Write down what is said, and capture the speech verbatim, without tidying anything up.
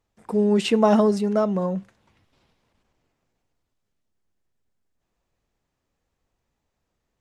Com o chimarrãozinho na mão.